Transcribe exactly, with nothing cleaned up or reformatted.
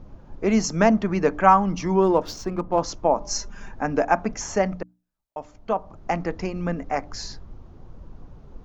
It is meant to be the crown jewel of Singapore sports and the epicenter of top entertainment acts.